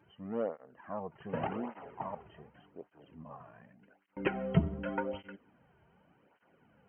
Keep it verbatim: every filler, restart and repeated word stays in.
Learn how to move objects with his mind.